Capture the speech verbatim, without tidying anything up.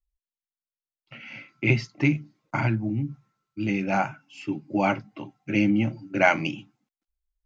Este álbum le da su cuarto premio Grammy.